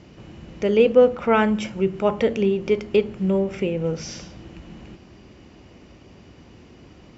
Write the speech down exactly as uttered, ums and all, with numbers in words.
The labour crunch reportedly did it no favours.